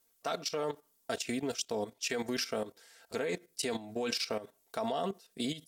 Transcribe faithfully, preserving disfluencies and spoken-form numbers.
Также очевидно, что чем выше грейд, тем больше команд и